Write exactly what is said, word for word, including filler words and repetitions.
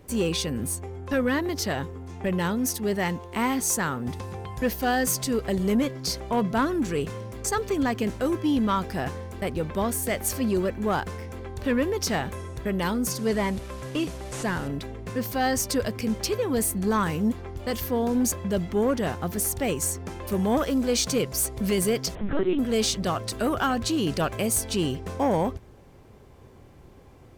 pronunciations. Parameter, pronounced with an air sound, refers to a limit or boundary, something like an O B marker that your boss sets for you at work. Perimeter, pronounced with an I sound, refers to a continuous line that forms the border of a space. For more English tips, visit good english dot org dot s g or